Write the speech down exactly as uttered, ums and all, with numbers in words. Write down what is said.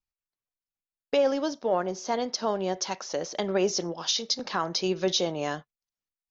Bailey was born in San Antonio, Texas and raised in Washington County, Virginia.